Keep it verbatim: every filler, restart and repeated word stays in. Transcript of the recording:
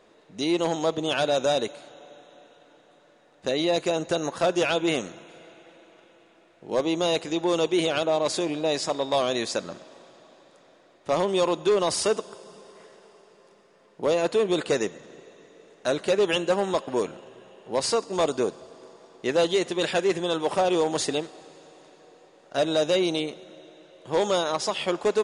دينهم مبني على ذلك، فإياك أن تنخدع بهم وبما يكذبون به على رسول الله صلى الله عليه وسلم، فهم يردون الصدق ويأتون بالكذب. الكذب عندهم مقبول والصدق مردود. إذا جئت بالحديث من البخاري ومسلم اللذين هما أصح الكتب